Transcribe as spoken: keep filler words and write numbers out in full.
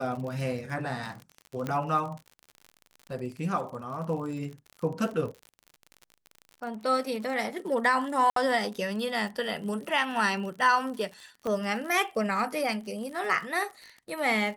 uh, mùa hè hay là mùa đông đâu. Tại vì khí hậu của nó tôi không thích được. Còn tôi thì tôi lại thích mùa đông thôi. Tôi lại kiểu như là tôi lại muốn ra ngoài mùa đông, kiểu hưởng ngắm mát của nó. Tuy rằng kiểu như nó lạnh á, nhưng mà